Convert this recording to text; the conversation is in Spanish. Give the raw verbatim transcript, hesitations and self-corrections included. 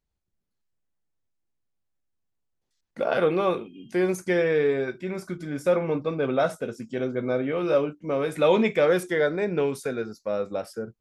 Claro, no, tienes que, tienes que utilizar un montón de blaster si quieres ganar. Yo la última vez, la única vez que gané, no usé las espadas láser.